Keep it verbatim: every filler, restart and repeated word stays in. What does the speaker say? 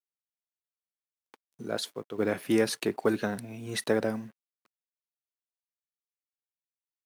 las fotografías que cuelgan en Instagram